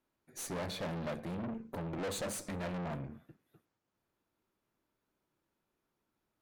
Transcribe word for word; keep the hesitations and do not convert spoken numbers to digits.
Se halla en latín con glosas en alemán.